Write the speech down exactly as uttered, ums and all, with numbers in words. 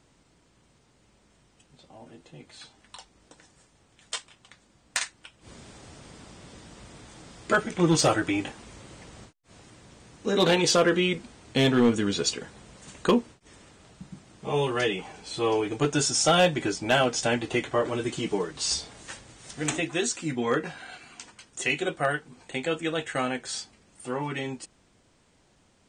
That's all it takes. Perfect little solder bead. Little tiny solder bead, and remove the resistor. Cool? Alrighty, so we can put this aside because now it's time to take apart one of the keyboards. We're going to take this keyboard, take it apart, take out the electronics, throw it into